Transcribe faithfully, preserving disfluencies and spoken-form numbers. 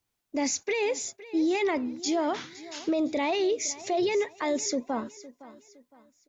Després hi he anat jo mentre ells feien el sopar.